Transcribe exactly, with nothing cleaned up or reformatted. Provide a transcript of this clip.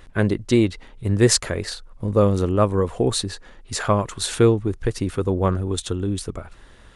And it did in this case, although as a lover of horses his heart was filled with pity for the one who was to lose the battle.